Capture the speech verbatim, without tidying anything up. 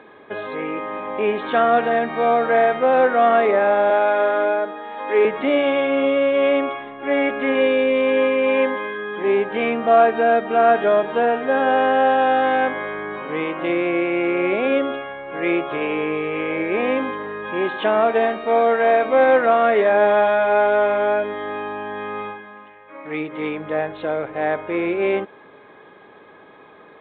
His child and forever I am redeemed, redeemed, redeemed by the blood of the Lamb, redeemed, redeemed, His child and forever I am redeemed and so happy in